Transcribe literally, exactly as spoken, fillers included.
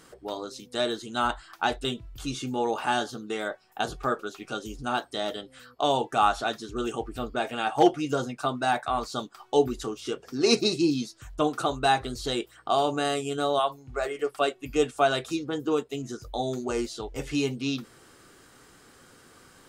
well, is he dead? Is he not? I think Kishimoto has him there as a purpose because he's not dead. And oh gosh, I just really hope he comes back. And I hope he doesn't come back on some Obito shit. Please don't come back and say, oh man, you know, I'm ready to fight the good fight. Like, he's been doing things his own way. So if he indeed